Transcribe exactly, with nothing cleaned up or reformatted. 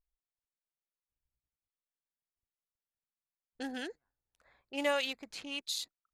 Mhm. You know, you could teach